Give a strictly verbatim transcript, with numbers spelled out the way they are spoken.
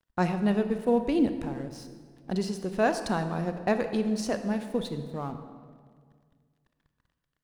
I have never before been at Paris, and it is the first time I have ever even set my foot in France.